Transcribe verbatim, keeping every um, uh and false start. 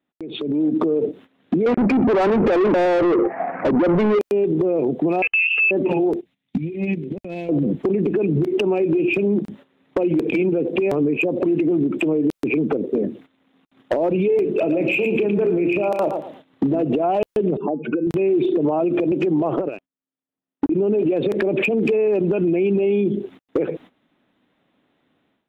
सलूक, ये इनकी पुरानी चल और जब भी ये हुक्मरान तो ये पॉलिटिकल विक्टिमाइजेशन पर यकीन रखते हैं, हमेशा पॉलिटिकल विक्टिमाइजेशन करते हैं और ये इलेक्शन के अंदर हमेशा नाजायज हथकंडे इस्तेमाल करने के माहिर हैं। इन्होंने जैसे करप्शन के अंदर नई नई